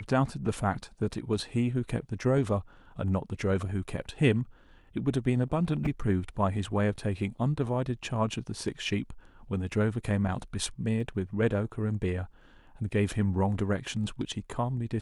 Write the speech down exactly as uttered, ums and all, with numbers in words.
doubted the fact that it was he who kept the drover, and not the drover who kept him, it would have been abundantly proved by his way of taking undivided charge of the six sheep when the drover came out besmeared with red ochre and beer, and gave him wrong directions which he calmly